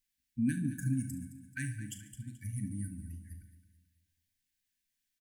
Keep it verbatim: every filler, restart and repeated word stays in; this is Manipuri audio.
ꯅꯪꯅ ꯈꯪꯏꯗꯨꯅꯤ ꯑꯩ ꯍꯥꯏꯖ ꯊꯕꯛ ꯑꯍꯦꯟꯕ ꯌꯥꯝꯅ ꯂꯩ ꯍꯥꯏꯕ